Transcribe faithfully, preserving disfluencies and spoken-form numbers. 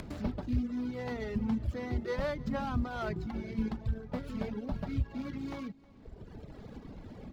Fikirie nipende jamaji, usiufikiri